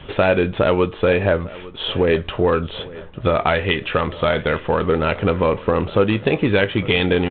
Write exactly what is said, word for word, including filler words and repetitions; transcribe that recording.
sides, I would say, have swayed towards the I hate Trump side, therefore they're not going to vote for him. So do you think he's actually gained any